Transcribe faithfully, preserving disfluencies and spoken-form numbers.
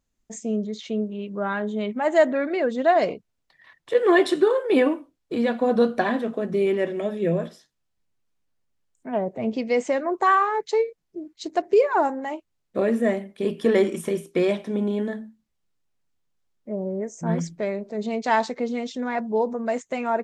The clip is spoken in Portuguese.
assim, distinguir igual a gente. Mas é, dormiu direito? De noite dormiu e acordou tarde, eu acordei ele, era nove horas. É, tem que ver se ele não tá te, te tapeando, né? Pois é, que, que le- ser esperto, menina. É, só Hum. esperto. A gente acha que a gente não é boba, mas tem hora